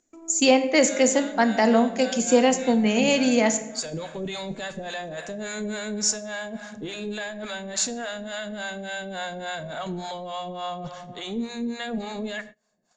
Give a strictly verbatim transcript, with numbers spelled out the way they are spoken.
¿Sientes que es el pantalón que quisieras tener y has... سنقرئك فلا تنسى إلا ما شاء الله إنه يعلم